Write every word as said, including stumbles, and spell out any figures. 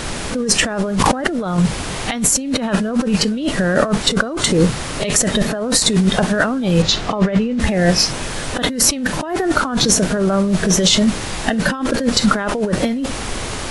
who was traveling quite alone, and seemed to have nobody to meet her or to go to, except a fellow student of her own age, already in Paris, but who seemed quite unconscious of her lonely position, and competent to grapple with any